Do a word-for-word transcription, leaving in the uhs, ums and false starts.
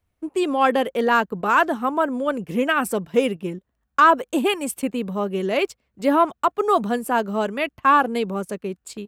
अन्तिम ऑर्डर अयलाक बाद हमर मोन घृणासँ भरि गेल। आब एहन स्थिति भऽ गेल अछि जे हम अपनो भनसाघरमे ठाढ़ नहि भऽ सकैत छी।